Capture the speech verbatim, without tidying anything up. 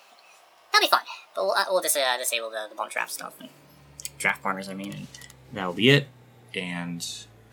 That'll be fun. But we'll, uh, we'll dis uh, disable the, the bump draft stuff. And draft partners, I mean, and that'll be it. And